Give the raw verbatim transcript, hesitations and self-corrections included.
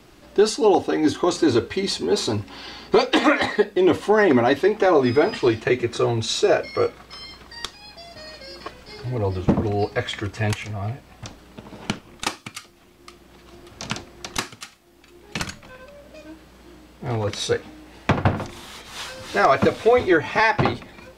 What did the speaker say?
This little thing is because there's a piece missing in the frame, and I think that'll eventually take its own set, but what I'll do is put a little extra tension on it. Now let's see. Now at the point you're happy